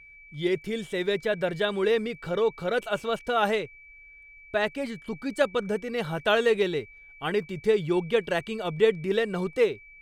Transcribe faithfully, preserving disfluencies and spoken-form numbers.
येथील सेवेच्या दर्जामुळे मी खरोखरच अस्वस्थ आहे. पॅकेज चुकीच्या पद्धतीने हाताळले गेले आणि तिथे योग्य ट्रॅकिंग अपडेट दिले नव्हते.